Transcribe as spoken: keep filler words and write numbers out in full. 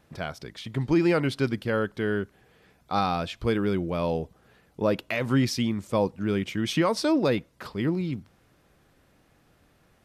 fantastic. She completely understood the character. Uh, she played it really well. Like, every scene felt really true. She also, like, clearly